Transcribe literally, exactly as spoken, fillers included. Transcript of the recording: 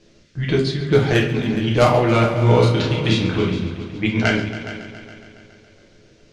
Güterzüge halten in Niederaula nur aus betrieblichen Gründen, wegen eines